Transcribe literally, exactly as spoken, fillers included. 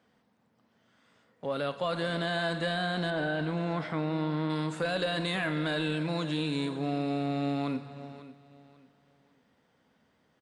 وَلَقَدْ نَادَانَا نُوحٌ فَلَنِعْمَ الْمُجِيبُونَ